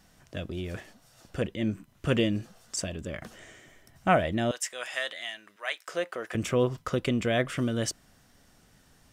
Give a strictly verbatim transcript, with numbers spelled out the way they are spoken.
that we uh, put in put inside of there. All right, now let's go ahead and right click or control click and drag from this